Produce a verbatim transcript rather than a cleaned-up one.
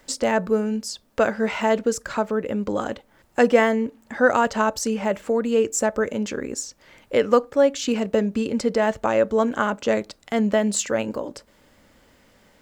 stab wounds, but her head was covered in blood. Again, her autopsy had forty-eight separate injuries. It looked like she had been beaten to death by a blunt object and then strangled.